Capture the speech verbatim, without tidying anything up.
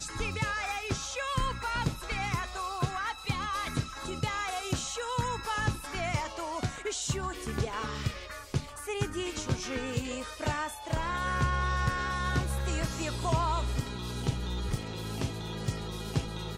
Тебя я ищу по свету, опять тебя я ищу по свету, ищу тебя среди чужих пространств и веков.